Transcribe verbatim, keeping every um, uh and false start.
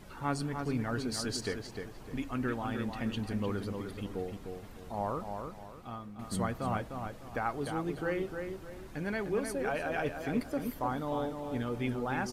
cosmically narcissistic the underlying intentions and motives of these people are. Um, so I thought that was really great. And then I will say, I, I think the final, you know, the last